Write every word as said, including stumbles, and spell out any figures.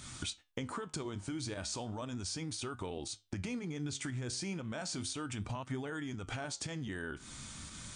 and crypto enthusiasts all run in the same circles. The gaming industry has seen a massive surge in popularity in the past ten years.